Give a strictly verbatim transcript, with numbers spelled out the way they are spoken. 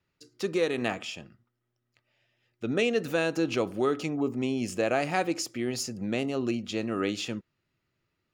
to get in action. The main advantage of working with me is that I have experienced many lead generation